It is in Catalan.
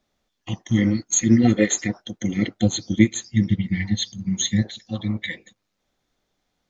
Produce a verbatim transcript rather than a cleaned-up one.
El poema sembla haver estat popular pels acudits i endevinalles pronunciats al banquet.